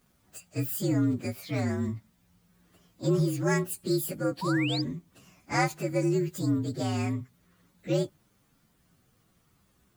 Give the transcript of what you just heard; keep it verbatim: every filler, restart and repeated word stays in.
assumed the throne. In his once peaceable kingdom, after the looting began, great